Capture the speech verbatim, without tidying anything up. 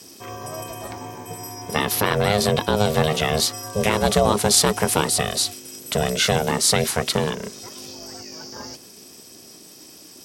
Their families and other villagers gather to offer sacrifices to ensure their safe return.